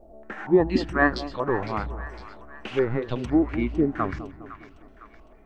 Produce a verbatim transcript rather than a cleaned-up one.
vê en Express có đồ họa. Về hệ thống vũ khí tiên tàu,